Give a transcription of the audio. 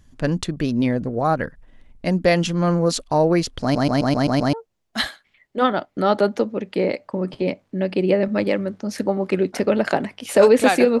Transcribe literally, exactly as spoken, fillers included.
happened to be near the water, and Benjamin was always playing. No, no, no tanto porque como que no quería desmayarme, entonces como que luché con las ganas. Quizá hubiese claro. sido